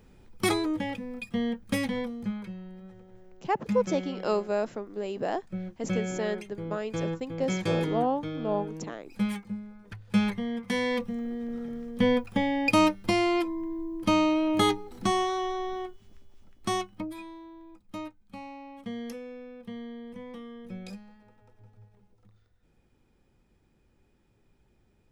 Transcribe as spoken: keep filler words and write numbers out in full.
Capital taking over from labor has concerned the minds of thinkers for a long, long time.